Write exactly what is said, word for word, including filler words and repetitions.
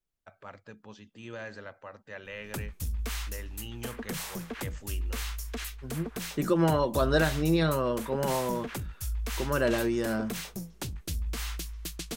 la parte positiva, desde la parte alegre del niño que, fue, que fui, ¿no? Uh-huh. ¿Y cómo, cuando eras niño, cómo, cómo era la vida?